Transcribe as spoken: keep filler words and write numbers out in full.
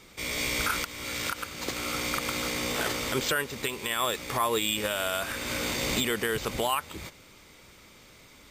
I'm starting to think now it probably uh, either there's a block